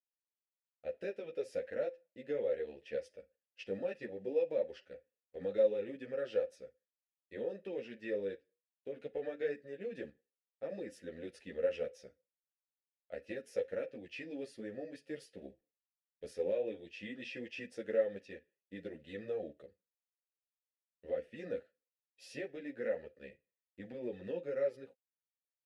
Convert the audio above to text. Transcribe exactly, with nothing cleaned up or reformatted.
От этого-то Сократ и говаривал часто, что мать его была бабушка, помогала людям рожаться. И он тоже делает, только помогает не людям, а мыслям людским рожаться. Отец Сократа учил его своему мастерству, посылал и в училище учиться грамоте и другим наукам. В Афинах все были грамотные, и было много разных